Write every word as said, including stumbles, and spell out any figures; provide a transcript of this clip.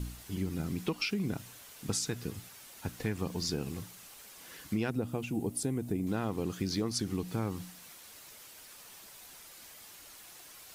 עליונה, מתוך שינה, בסתר, הטבע עוזר לו. מיד לאחר שהוא עוצם את עיניו על חזיון סבלותיו,